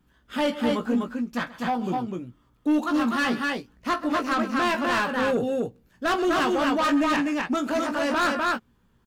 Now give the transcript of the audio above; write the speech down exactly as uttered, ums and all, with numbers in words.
ให้กูมาขึ้นมาขึ้นจากห้องมึงกูก็ทำให้ถ้ากูไม่ทำแม่ก็ด่ากูแล้วมึงอ่ะวันวันนึงอ่ะมึงเคยทำอะไรบ้าง